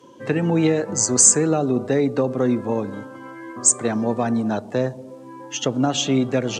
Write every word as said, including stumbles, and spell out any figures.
Тримує зусилля людей доброї волі, спрямовані на те, щоб в нашій державі